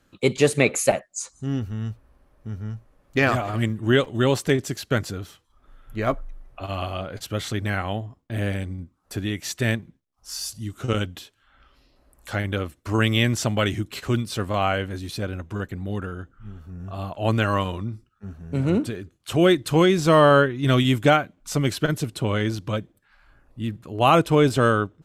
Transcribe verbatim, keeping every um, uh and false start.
it just makes sense. Mm-hmm. Mm-hmm. Yeah. yeah. I mean, real real estate's expensive. Yep. Uh, especially now. And to the extent you could kind of bring in somebody who couldn't survive, as you said, in a brick and mortar mm-hmm. uh, on their own. Mm-hmm. Mm-hmm. Toy toys are, you know, you've got some expensive toys, but you, a lot of toys are